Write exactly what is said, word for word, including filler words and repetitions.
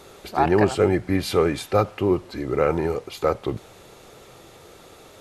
S njemu sam i pisao i statut i branio statut.